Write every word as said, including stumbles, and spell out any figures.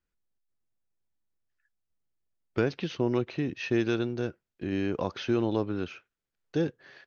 Belki sonraki şeylerinde e, aksiyon olabilir. De